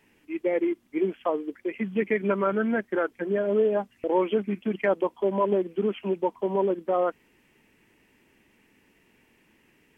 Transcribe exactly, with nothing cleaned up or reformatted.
دیداری گرنگساز بکره هیچ جێکێک لەمانە نەکرا تەنیا ئەوەیە ڕۆژەفی تورکیا بە کۆمەڵێک دروستم و بە کۆمەڵێک داوا